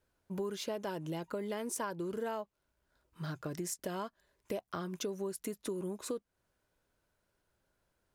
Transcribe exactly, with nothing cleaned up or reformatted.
बुरश्या दादल्यांकडल्यान सादूर राव. म्हाका दिसता ते आमच्यो वस्ती चोरूंक सोद